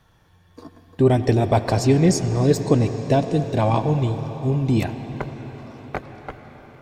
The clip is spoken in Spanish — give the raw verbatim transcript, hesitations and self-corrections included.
Durante las vacaciones no desconectar del trabajo ni un día.